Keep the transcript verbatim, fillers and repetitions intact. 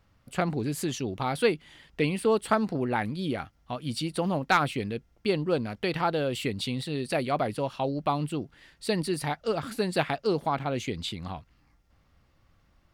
川普是 百分之四十五， 所以等于说川普染疫啊，以及总统大选的辩论啊，对他的选情是在摇摆州毫无帮助，甚至才恶甚至还恶化他的选情哈。